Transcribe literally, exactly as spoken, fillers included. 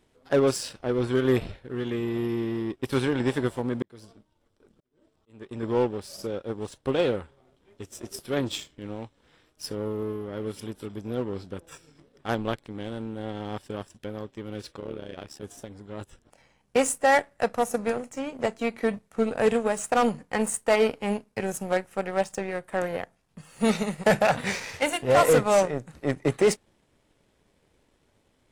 I was I was really really it was really difficult for me because in the in the goal was uh, it was player. It's it's strange, you know. So I was a little bit nervous, but I'm lucky, man. And uh, after after penalty when I scored, I, I said thanks God. Is there a possibility that you could pull a Roar Strand and stay in Rosenborg for the rest of your career? Is it yeah, possible? It, it, it is.